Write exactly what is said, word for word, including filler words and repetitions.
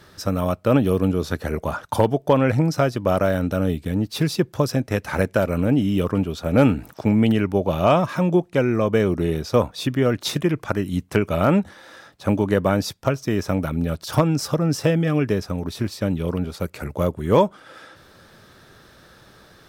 나왔다는 여론조사 결과 거부권을 행사하지 말아야 한다는 의견이 칠십 퍼센트에 달했다라는 이 여론조사는 국민일보가 한국갤럽에 의뢰해서 십이월 칠일, 팔일 이틀간 전국의 만 열여덟 세 이상 남녀 천삼십삼 명을 대상으로 실시한 여론조사 결과고요.